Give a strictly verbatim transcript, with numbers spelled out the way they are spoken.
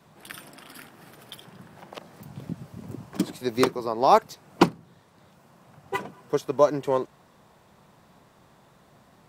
The vehicle's unlocked. Push the button to unlock.